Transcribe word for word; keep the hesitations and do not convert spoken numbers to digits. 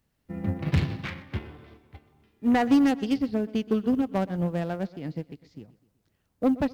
Nadine Vis és el títol d'una bona novel·la de ciència-ficció. Un